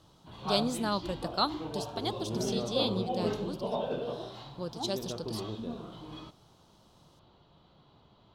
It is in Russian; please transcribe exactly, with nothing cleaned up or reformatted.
Я не знала про ТК. То есть понятно, что все идеи, они витают в воздухе. Вот, и часто что-то